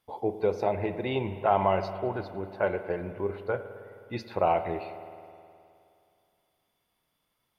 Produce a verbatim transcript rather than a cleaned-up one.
Ob der Sanhedrin damals Todesurteile fällen durfte, ist fraglich.